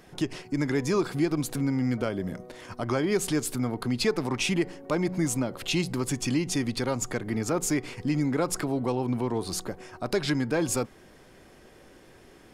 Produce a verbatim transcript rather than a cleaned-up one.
и наградил их ведомственными медалями. А главе Следственного комитета вручили памятный знак в честь двадцатилетия ветеранской организации Ленинградского уголовного розыска, а также медаль за